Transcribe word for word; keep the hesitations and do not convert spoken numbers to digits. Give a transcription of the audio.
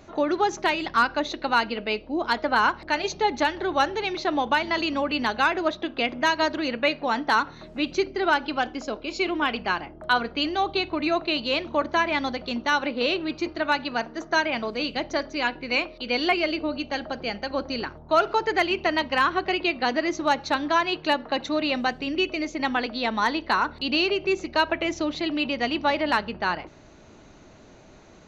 ಕೊಡುವ ಸ್ಟೈಲ್ ಆಕರ್ಷಕವಾಗಿರಬೇಕು ಅಥವಾ ಕನಿಷ್ಠ ಜನರು ಒಂದು ನಿಮಿಷ ಮೊಬೈಲ್ ನಲ್ಲಿ ನೋಡಿ ನಗಾಡುವಷ್ಟು ಕೆಟ್ಟದಾಗಾದ್ರೂ ಇರಬೇಕು ಅಂತ ವಿಚಿತ್ರವಾಗಿ ವರ್ತಿಸೋಕೆ ಶುರು ಮಾಡಿದ್ದಾರೆ. ಅವರು ತಿನ್ನೋಕೆ ಕುಡಿಯೋಕೆ ಏನ್ ಕೊಡ್ತಾರೆ ಅನ್ನೋದಕ್ಕಿಂತ ಅವರು ಹೇಗ್ ವಿಚಿತ್ರವಾಗಿ ವರ್ತಿಸ್ತಾರೆ ಅನ್ನೋದೇ ಈಗ ಚರ್ಚೆ ಆಗ್ತಿದೆ. ಇದೆಲ್ಲ ಎಲ್ಲಿಗೆ ಹೋಗಿ ತಲುಪತ್ತೆ ಅಂತ ಗೊತ್ತಿಲ್ಲ. ಕೋಲ್ಕತ್ತಾದಲ್ಲಿ ತನ್ನ ಗ್ರಾಹಕರಿಗೆ ಗದರಿಸುವ ಚಂಗಾನಿ ಕ್ಲಬ್ ಕಚೋರಿ ಎಂಬ ತಿಂಡಿ ತಿನಿಸಿನ ಮಳಿಗೆಯ ಮಾಲೀಕ ಇದೇ ರೀತಿ ಸಿಕ್ಕಾಪಟ್ಟೆ ಸೋಷಿಯಲ್ ಮೀಡಿಯಾದಲ್ಲಿ ವೈರಲ್ ಆಗಿದ್ದಾರೆ.